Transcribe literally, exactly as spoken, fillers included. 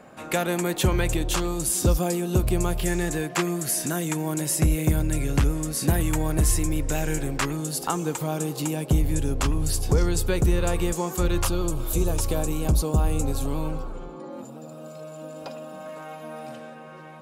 Gotta make sure, make it truth. Love how you look in my Canada Goose. Now you wanna see a young nigga lose. Now you wanna see me battered and bruised. I'm the prodigy, I give you the boost. We're respected, I give one for the two. Feel like Scotty, I'm so high in this room.